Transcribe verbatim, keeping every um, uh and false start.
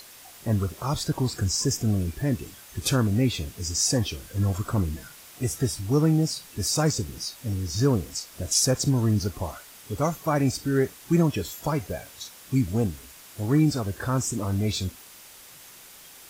And with obstacles consistently impending, determination is essential in overcoming them. It's this willingness, decisiveness, and resilience that sets Marines apart. With our fighting spirit, we don't just fight battles, we win them. Marines are the constant our nation